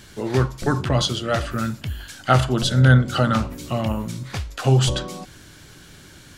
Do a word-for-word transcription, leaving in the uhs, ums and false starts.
or work, work process after and afterwards, and then kind of um, post